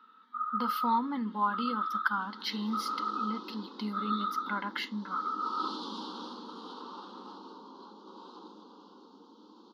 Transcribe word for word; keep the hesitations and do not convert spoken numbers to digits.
The form and body of the car changed little during its production run.